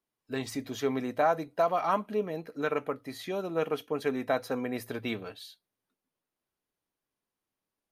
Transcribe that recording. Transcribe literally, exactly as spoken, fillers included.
La institució militar dictava àmpliament la repartició de les responsabilitats administratives.